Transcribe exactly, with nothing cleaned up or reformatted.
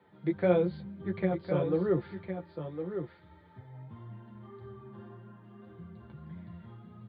Because your cat's because on the roof. Your cat's on the roof.